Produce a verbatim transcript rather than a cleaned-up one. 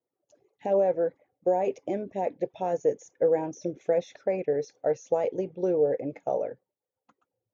However, bright impact deposits around some fresh craters are slightly bluer in color.